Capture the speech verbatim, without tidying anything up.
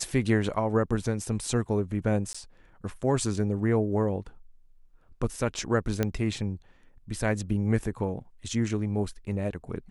figures all represent some circle of events or forces in the real world. But such representation, besides being mythical, is usually most inadequate.